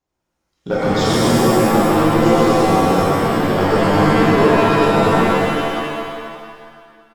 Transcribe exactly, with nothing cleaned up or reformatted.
La canción